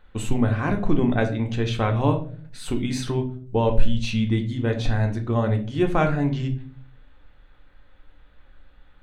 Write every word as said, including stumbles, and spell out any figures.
رسوم هر کدوم از این کشورها سوئیس رو با پیچیدگی و چندگانگی فرهنگی